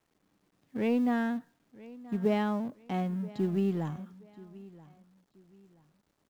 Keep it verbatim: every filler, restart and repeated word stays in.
Reyna, Ewell, and Twila.